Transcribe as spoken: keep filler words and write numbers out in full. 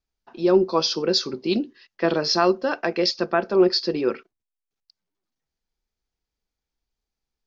hi ha un cos sobresortint que ressalta aquesta part en l'exterior.